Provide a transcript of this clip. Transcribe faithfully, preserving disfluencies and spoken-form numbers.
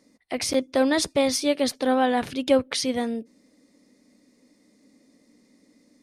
excepte una espècie que es troba a l'Àfrica Occidental.